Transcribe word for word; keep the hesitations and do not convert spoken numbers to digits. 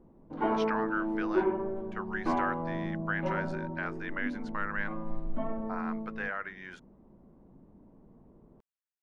a stronger villain to restart the franchise as the Amazing Spider-Man, um, but they already used